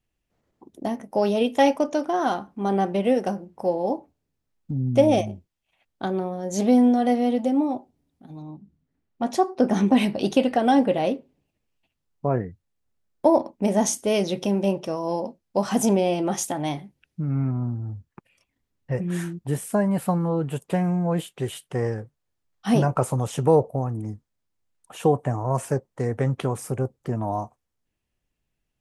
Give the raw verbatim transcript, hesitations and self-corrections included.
なんかこう、やりたいことが学べる学校うで、ん。あの、自分のレベルでも、あの、まあ、ちょっと頑張ればいけるかなぐらいはい。を目指して受験勉強を、を始めましたね。うん。え、うん。実際にその受験を意識して、はい。なんかその志望校に焦点を合わせて勉強するっていうのは、